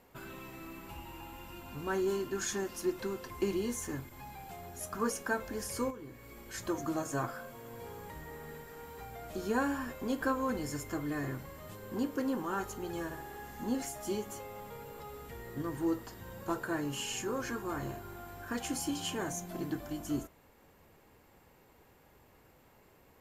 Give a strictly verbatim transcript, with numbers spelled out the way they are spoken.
В моей душе цветут ирисы сквозь капли соли, что в глазах. Я никого не заставляю ни понимать меня, ни льстить. Но вот пока еще живая, хочу сейчас предупредить.